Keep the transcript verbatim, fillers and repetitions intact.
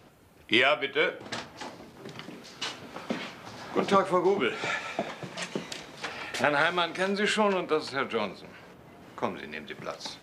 Ja, bitte. Guten Tag, Frau Grubel. Herrn Heimann kennen Sie schon und das ist Herr Johnson. Kommen Sie, nehmen Sie Platz.